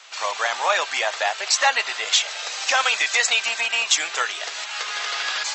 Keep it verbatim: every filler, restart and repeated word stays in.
Program Royal B F F Extended Edition. Coming to Disney D V D June thirtieth.